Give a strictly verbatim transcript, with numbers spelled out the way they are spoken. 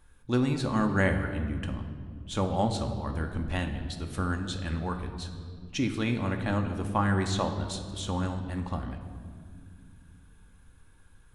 Lilies are rare in Utah, so also are their companions, the ferns and orchids, chiefly on account of the fiery saltness of the soil and climate.